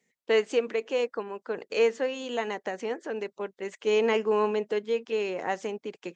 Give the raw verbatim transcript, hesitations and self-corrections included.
Entonces, siempre quedé como con eso y la natación son deportes que en algún momento llegué a sentir que